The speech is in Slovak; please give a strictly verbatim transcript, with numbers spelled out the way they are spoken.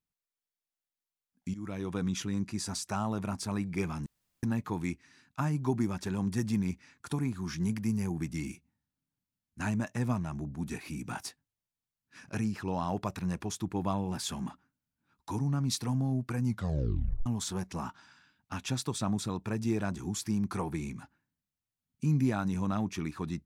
Jurajové myšlienky sa stále vracali k Evane, Nekovi, aj k obyvateľom dediny, ktorých už nikdy neuvidí. Najmä Evana mu bude chýbať. Rýchlo a opatrne postupoval lesom. Korunami stromov prenikalo svetla a často sa musel predierať hustým krovím. Indiáni ho naučili chodiť